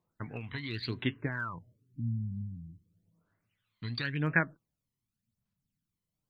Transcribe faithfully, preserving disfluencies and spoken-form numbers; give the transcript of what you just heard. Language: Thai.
กับองค์พระเยซูคริสต์เจ้าสนใจพี่น้องครับ